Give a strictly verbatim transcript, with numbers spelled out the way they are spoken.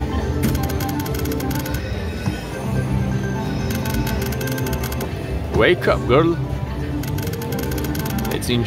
Wake up, girl. Let's enjoy.